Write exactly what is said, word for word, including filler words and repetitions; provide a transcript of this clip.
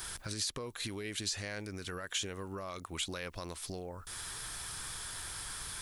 As he spoke, he waved his hand in the direction of a rug which lay upon the floor.